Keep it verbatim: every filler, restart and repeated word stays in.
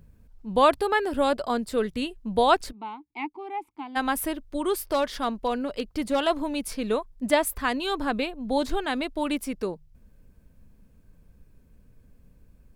বর্তমান হ্রদ অঞ্চলটি বচ বা অ্যাকোরাস কালামাসের পুরু স্তর সম্পন্ন একটি জলাভূমি ছিল, যা স্থানীয়ভাবে বোঝো নামে পরিচিত।